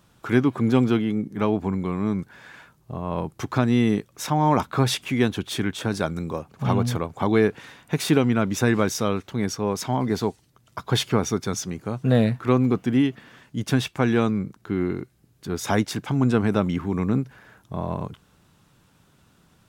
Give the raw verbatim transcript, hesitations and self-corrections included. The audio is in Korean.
그래도 긍정적이라고 보는 거는 어, 북한이 상황을 악화시키기 위한 조치를 취하지 않는 것. 과거처럼. 음. 과거에 핵실험이나 미사일 발사를 통해서 상황을 계속 악화시켜 왔었지 않습니까? 네. 그런 것들이 이천십팔 년 그 저 사 이칠 판문점 회담 이후로는 어,